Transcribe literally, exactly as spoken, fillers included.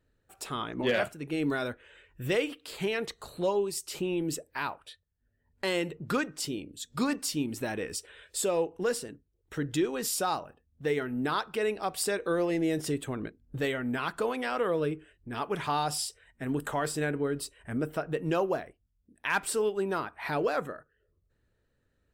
time, or yeah. after the game rather, they can't close teams out. And good teams, good teams that is. So listen, Purdue is solid. They are not getting upset early in the N C double A tournament. They are not going out early, not with Haas and with Carson Edwards and Math- no way. Absolutely not. However,